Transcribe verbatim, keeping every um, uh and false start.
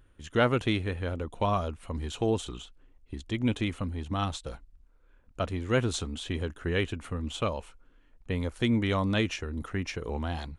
His gravity he had acquired from his horses, his dignity from his master, but his reticence he had created for himself, being a thing beyond nature in creature or man.